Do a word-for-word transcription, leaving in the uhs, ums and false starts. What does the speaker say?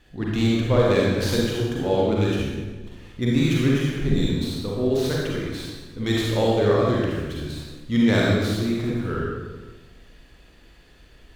were deemed by them essential to all religion. In these rigid opinions, the whole sectaries, amidst all their other differences, unanimously concur.